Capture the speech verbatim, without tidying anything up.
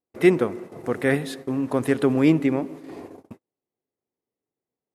distinto, porque es un concierto muy íntimo,